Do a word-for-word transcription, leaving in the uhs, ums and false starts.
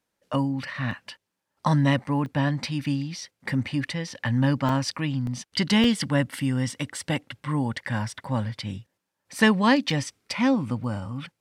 old hat. On their broadband T Vs, computers and mobile screens, today's web viewers expect broadcast quality. So why just tell the world